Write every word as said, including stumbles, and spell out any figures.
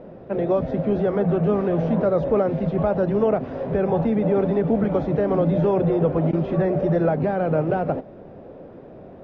Negozi chiusi a mezzogiorno e uscita da scuola anticipata di un'ora per motivi di ordine pubblico. Si temono disordini dopo gli incidenti della gara d'andata.